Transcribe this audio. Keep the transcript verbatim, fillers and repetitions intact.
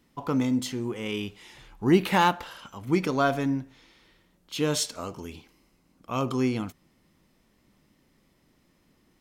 Welcome into a recap of Week eleven. Just ugly. Ugly.